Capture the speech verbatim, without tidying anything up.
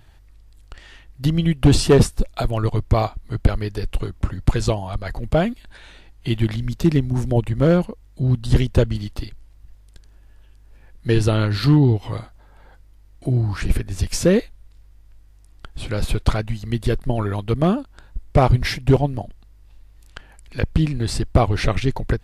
dix minutes de sieste avant le repas me permet d'être plus présent à ma compagne et de limiter les mouvements d'humeur ou d'irritabilité. Mais un jour où j'ai fait des excès, cela se traduit immédiatement le lendemain par une chute de rendement. La pile ne s'est pas rechargée complètement.